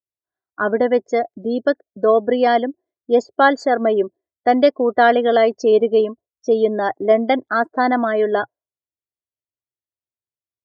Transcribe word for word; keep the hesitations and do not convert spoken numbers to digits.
അവിടെ വെച്ച് ദീപക് ദോബ്രിയാലും യശ്പാൽ ശർമ്മയും തന്റെ കൂട്ടാളികളായി ചേരുകയും ചെയ്യുന്ന ലണ്ടൻ ആസ്ഥാനമായുള്ള